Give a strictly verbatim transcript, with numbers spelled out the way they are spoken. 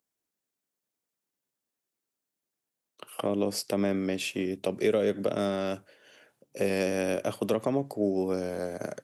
خلاص تمام ماشي. طب ايه رأيك بقى، آه، اخد رقمك و...